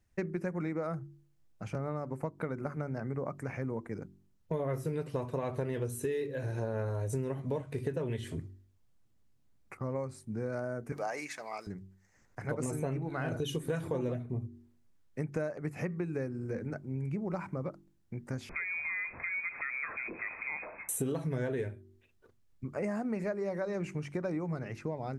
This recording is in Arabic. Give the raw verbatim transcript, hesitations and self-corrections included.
تحب تاكل ايه بقى؟ عشان انا بفكر ان احنا نعمله اكله حلوه كده. اه، عايزين نطلع طلعة تانية، بس ايه آه عايزين نروح بارك كده ونشوي. خلاص، ده تبقى عيش يا معلم. احنا طب بس نجيبه مثلا معانا هتشوي فراخ نجيبه. ولا لحمة؟ انت بتحب ال... ال... ن- نجيبه لحمه بقى. انت ش... بس اللحمة غالية. يا عم، غاليه غاليه مش مشكله، يوم هنعيشوها يا معلم.